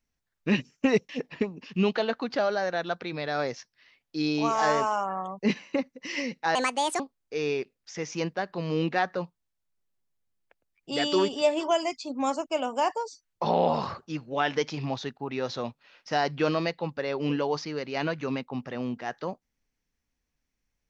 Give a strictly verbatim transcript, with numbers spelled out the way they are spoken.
Nunca lo he escuchado ladrar la primera vez. Y ade- Wow. Además de eso, eh, se sienta como un gato. Ya ¿Y, tuviste. y es igual de chismoso que los gatos? Oh, igual de chismoso y curioso. O sea, yo no me compré un lobo siberiano, yo me compré un gato